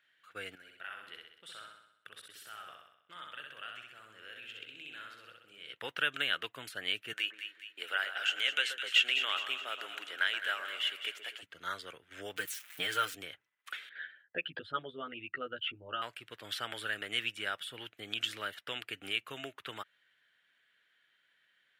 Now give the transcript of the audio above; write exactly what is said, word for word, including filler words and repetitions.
chvejnej pravde. To sa proste stáva. No a preto radikálne verí, že iný názor nie je potrebný a dokonca niekedy je vraj až nebezpečný, no a tým pádom bude najideálnejšie, keď takýto názor vôbec nezaznie. Takíto samozvaní vykladači morálky potom samozrejme nevidia absolútne nič zlé v tom, keď niekomu, kto má